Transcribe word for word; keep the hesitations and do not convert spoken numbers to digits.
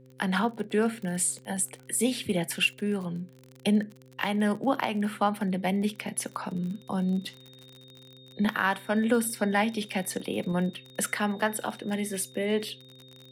ein Hauptbedürfnis ist, sich wieder zu spüren, in eine ureigene Form von Lebendigkeit zu kommen und eine Art von Lust, von Leichtigkeit zu leben. Und es kam ganz oft immer dieses Bild